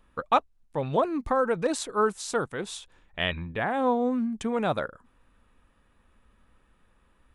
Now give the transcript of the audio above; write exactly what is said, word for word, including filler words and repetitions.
up from one part of this Earth's surface and down to another.